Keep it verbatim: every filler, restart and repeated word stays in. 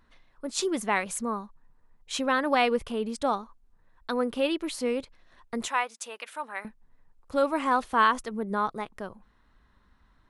when she was very small. She ran away with Katie's doll, and when Katie pursued and tried to take it from her, Clover held fast and would not let go.